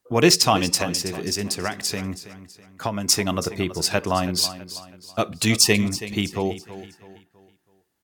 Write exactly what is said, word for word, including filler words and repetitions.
What is time-intensive is interacting, commenting on other people's headlines, updating people,